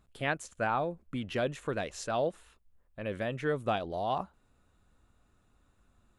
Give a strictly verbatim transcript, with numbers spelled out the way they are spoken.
Canst thou be judge for thyself, an avenger of thy law?